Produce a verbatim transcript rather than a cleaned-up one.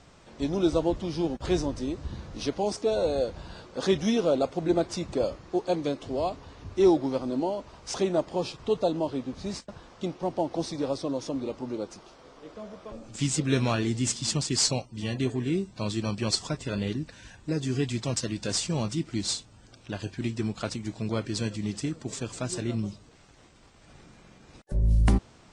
Et nous les avons toujours présentés. Je pense que euh, réduire la problématique au M vingt-trois et au gouvernement serait une approche totalement réductrice qui ne prend pas en considération l'ensemble de la problématique. Visiblement, les discussions se sont bien déroulées dans une ambiance fraternelle. La durée du temps de salutation en dit plus. La République démocratique du Congo a besoin d'unité pour faire face à l'ennemi.